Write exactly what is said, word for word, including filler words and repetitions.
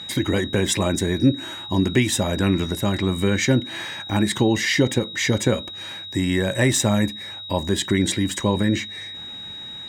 The Great Baselines Hidden on the B-side under the title of Version, and it's called Shut Up, Shut Up, the uh, A-side of this Greensleeves twelve inch.